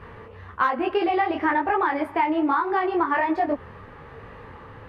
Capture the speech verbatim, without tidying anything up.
आधी केलेल्या लिखाणाप्रमाणेच त्यांनी मांग आणि महारांच्या